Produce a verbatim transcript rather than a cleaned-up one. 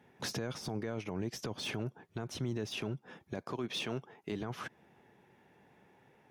Les gangsters s'engagent dans l'extorsion, l'intimidation, la corruption et l'influence.